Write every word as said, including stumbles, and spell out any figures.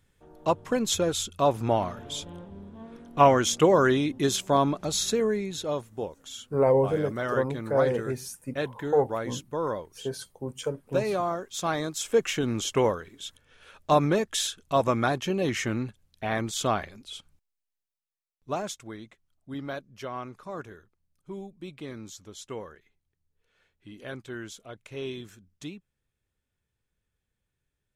A Princess of Mars. Our story is from a series of books by American writer Edgar Rice Burroughs. They are science fiction stories, a mix of imagination and science. Last week, we met John Carter, who begins the story. He enters a cave deep